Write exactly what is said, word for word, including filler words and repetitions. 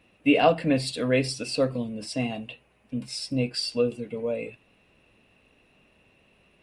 The alchemist erased the circle in the sand, and the snake slithered away.